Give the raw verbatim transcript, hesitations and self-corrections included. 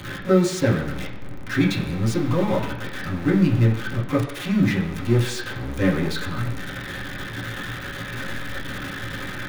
Those ceremony, treating him as a god, and bringing him a profusion of gifts of various kinds.